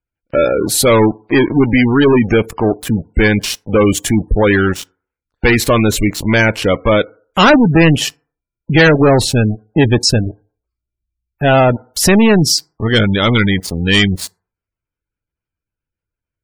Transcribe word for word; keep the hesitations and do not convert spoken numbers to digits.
Uh, so it would be really difficult to bench those two players based on this week's matchup. But I would bench Garrett Wilson if it's Simeon. Uh, Simeon's. We're gonna. I'm gonna need some names.